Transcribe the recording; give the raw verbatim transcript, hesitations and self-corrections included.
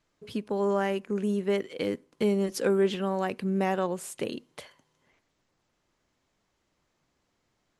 people like leave it, it in its original like metal state.